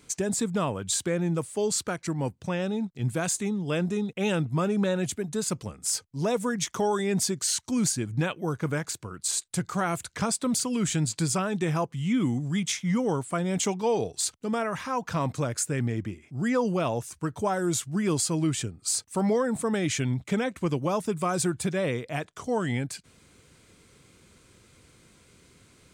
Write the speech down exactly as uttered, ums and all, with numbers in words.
Extensive knowledge spanning the full spectrum of planning, investing, lending, and money management disciplines. Leverage Corient's exclusive network of experts to craft custom solutions designed to help you reach your financial goals, no matter how complex they may be. Real wealth requires real solutions. For more information, connect with a wealth advisor today at Corient.